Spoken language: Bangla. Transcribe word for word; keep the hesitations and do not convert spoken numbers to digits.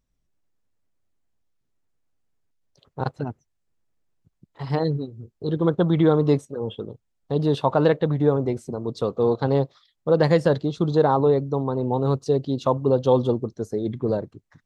আচ্ছা আচ্ছা। হ্যাঁ হ্যাঁ হ্যাঁ, এরকম একটা ভিডিও আমি দেখছিলাম আসলে। এই যে সকালের একটা ভিডিও আমি দেখছিলাম বুঝছো, তো ওখানে ওরা দেখাইছে আর কি সূর্যের আলো একদম মানে মনে হচ্ছে কি সবগুলা জল জল করতেছে ইট গুলা আর কি।